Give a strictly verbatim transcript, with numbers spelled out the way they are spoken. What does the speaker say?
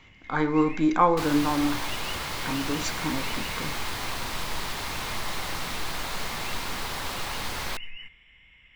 I will be out of the norm. I'm those kind of people.